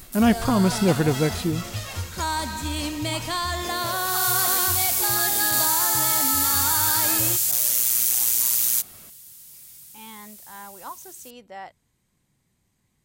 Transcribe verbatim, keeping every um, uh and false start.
and I promise never to vex you. And uh, we also see that